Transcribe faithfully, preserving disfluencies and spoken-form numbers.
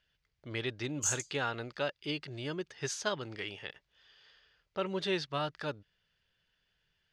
मेरे दिन भर के आनंद का एक नियमित हिस्सा बन गई हैं, पर मुझे इस बात का